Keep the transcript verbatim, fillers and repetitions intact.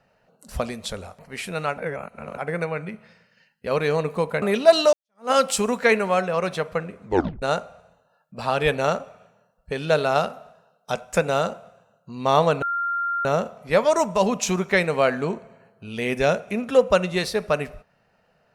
ఫలించాల. విషయం నన్ను అడగ అడగనివ్వండి, ఎవరు ఏమనుకోకండి. ఇళ్లల్లో చాలా చురుకైన వాళ్ళు ఎవరో చెప్పండి. నా భార్యనా, పిల్లల, అత్తన, మామన, ఎవరు బహు చురుకైన వాళ్ళు, లేదా ఇంట్లో పనిచేసే పని